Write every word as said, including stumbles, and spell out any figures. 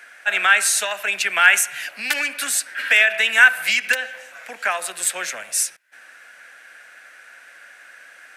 animais sofrem demais, muitos perdem a vida por causa dos rojões.